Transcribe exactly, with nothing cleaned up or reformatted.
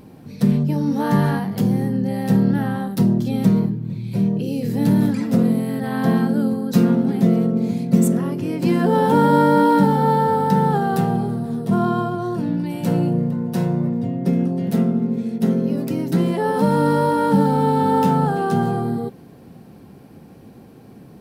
You're my end and my beginning. Even when I lose, I'm winning. 'Cause I give you all, all of me. And you give me all.